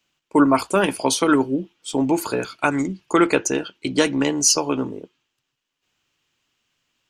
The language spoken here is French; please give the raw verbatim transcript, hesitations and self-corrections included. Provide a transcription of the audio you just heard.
Paul Martin et François Le Roux sont beaux-frères, amis, colocataires et gagmen sans renommée.